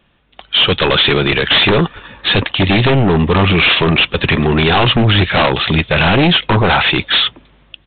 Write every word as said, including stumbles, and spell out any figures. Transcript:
Sota la seva direcció s'adquiriren nombrosos fons patrimonials musicals, literaris o gràfics.